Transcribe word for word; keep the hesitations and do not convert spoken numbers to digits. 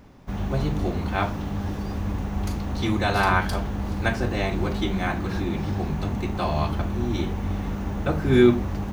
ไม่ใช่ผมครับคิวดาราครับนักแสดงหรือว่าทีมงานคนอื่นที่ผมต้องติดต่อครับพี่แล้วคือ